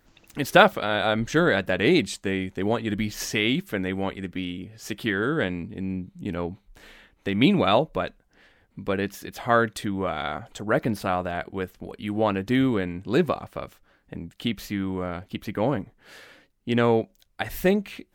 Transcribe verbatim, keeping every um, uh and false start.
it's tough. I, I'm sure at that age, they, they want you to be safe and they want you to be secure and, and you know, they mean well, but but it's it's hard to uh, to reconcile that with what you want to do and live off of, and keeps you uh, keeps you going. You know, I think